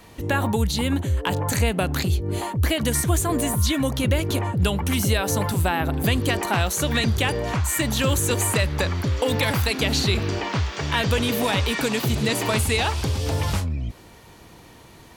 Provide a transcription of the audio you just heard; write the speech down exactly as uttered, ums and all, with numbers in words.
Parbeau Gym à très bas prix. Près de soixante-dix gyms au Québec, dont plusieurs sont ouverts vingt-quatre heures sur vingt-quatre, sept jours sur sept. Aucun frais caché. Abonnez-vous à econofitness point c a.